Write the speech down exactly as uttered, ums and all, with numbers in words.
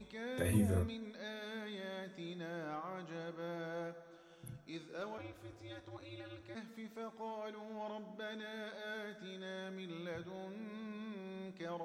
كانوا من آياتنا عجبا إذ أوى الفتية إلى الكهف فقالوا ربنا آتنا من لدنك